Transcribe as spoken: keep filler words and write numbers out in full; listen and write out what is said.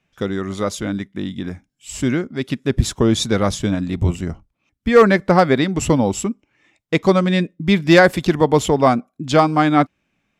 çıkarıyoruz rasyonellikle ilgili. Sürü ve kitle psikolojisi de rasyonelliği bozuyor. Bir örnek daha vereyim, bu son olsun. Ekonominin bir diğer fikir babası olan John Maynard